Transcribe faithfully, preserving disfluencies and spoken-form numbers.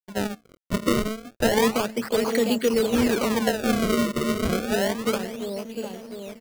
study के लिए